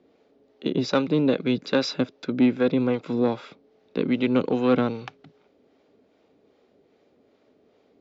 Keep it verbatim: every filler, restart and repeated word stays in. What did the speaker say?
It is something that we just have to be very mindful of, that we do not overrun.